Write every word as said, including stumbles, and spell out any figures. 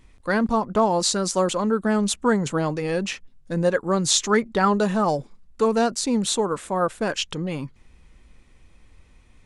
Grandpop Dawes says there's underground springs round the edge, and that it runs straight down to hell, though that seems sort of far-fetched to me.